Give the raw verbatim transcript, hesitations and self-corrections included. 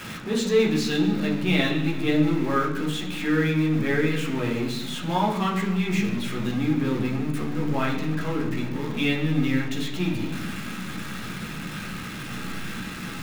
Miz Davison again began the work of securing in various ways small contributions for the new building from the white and colored people in and near Tuskegee.